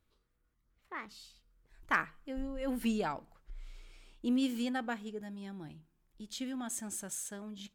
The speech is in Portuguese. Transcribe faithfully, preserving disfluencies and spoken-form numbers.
Faz. Tá, eu, eu vi algo. E me vi na barriga da minha mãe. E tive uma sensação de